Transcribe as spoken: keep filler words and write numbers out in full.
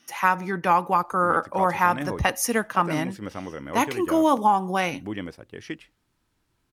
have your dog walker or have the pet sitter come in, that can go a long way. Budeme sa tešiť